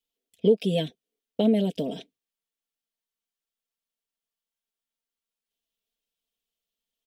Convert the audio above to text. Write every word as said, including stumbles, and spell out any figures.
Lukija Pamela Tola.